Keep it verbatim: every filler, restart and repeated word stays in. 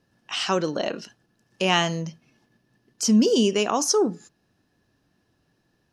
how to live. And to me, they also